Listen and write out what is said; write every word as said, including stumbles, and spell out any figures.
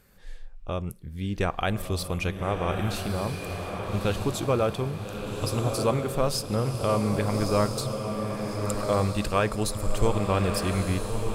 ähm, wie der Einfluss von Jack Ma war in China. Und vielleicht kurz Überleitung, also nochmal zusammengefasst, ne? ähm, wir haben gesagt, ähm, die drei großen Faktoren waren jetzt irgendwie